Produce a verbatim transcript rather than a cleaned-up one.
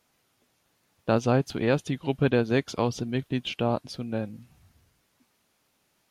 Da sei zuerst die Gruppe der Sechs aus den Mitgliedstaaten zu nennen.